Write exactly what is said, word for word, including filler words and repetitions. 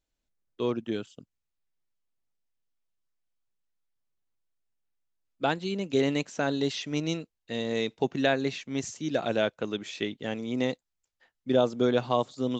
Doğru diyorsun. Bence yine gelenekselleşmenin e, popülerleşmesiyle alakalı bir şey. Yani yine biraz böyle hafızamız